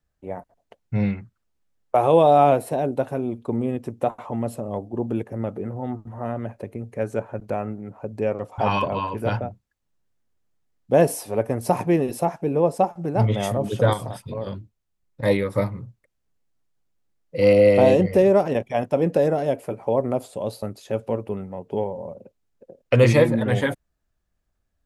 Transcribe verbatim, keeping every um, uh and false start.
يعني. امم. فهو سأل، دخل الكوميونتي بتاعهم مثلا او الجروب اللي كان ما بينهم، ها محتاجين كذا، حد عن حد يعرف حد اه او اه كده. ف فاهم. بس فلكن صاحبي صاحبي اللي هو صاحبي لا ما مش يعرفش بتاع اصلا اصلا الحوار. اه. ايوه فاهم. فانت آه. ايه رأيك يعني؟ طب انت ايه رأيك في الحوار نفسه اصلا؟ انت شايف برضو الموضوع انا في شايف انا منه؟ شايف